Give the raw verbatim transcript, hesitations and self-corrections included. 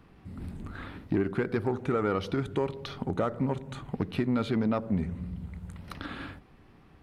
Ég vil hvetja fólk til að vera stuttort og gagnort og kynna sig með nafni.